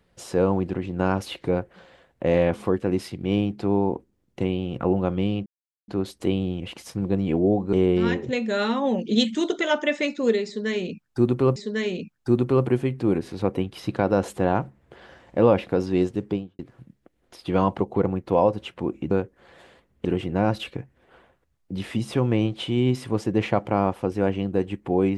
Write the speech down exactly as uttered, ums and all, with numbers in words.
Ação, hidroginástica, é, fortalecimento, tem alongamentos, tem, acho que se não me engano, yoga, Ah, que é, legal. E tudo pela prefeitura, isso daí. tudo pela, Isso daí. tudo pela prefeitura. Você só tem que se cadastrar. É lógico, às vezes depende. Se tiver uma procura muito alta, tipo hidro- hidroginástica, dificilmente, se você deixar pra fazer a agenda depois,